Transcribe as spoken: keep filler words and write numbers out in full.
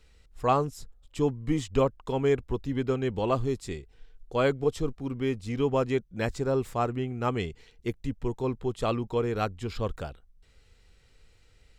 France চব্বিশ dot কমের প্রতিবেদনে বলা হয়েছে, কয়েক বছর পূর্বে জিরো বাজেট ন্যাচারাল ফার্মিং নামে একটি প্রকল্প চালু করে রাজ্য সরকার